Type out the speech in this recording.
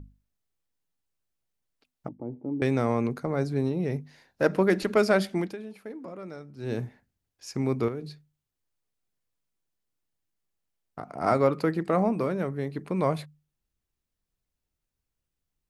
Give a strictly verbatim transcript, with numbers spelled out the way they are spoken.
Rapaz, também não, eu nunca mais vi ninguém. É porque, tipo, assim, acho que muita gente foi embora, né? De... Se mudou. De... A- Agora eu tô aqui pra Rondônia, eu vim aqui pro norte.